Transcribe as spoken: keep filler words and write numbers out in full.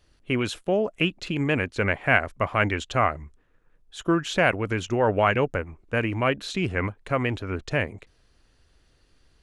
He was full eighteen minutes and a half behind his time. Scrooge sat with his door wide open, that he might see him come into the tank.